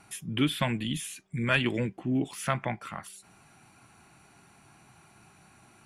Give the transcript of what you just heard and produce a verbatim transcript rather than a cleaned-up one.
deux cent dix Mailleroncourt-Saint-Pancrace